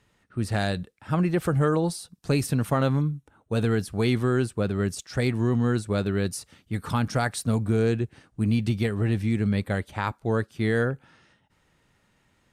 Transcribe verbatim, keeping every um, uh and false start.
who's had how many different hurdles placed in front of him, whether it's waivers, whether it's trade rumors, whether it's your contract's no good, we need to get rid of you to make our cap work here.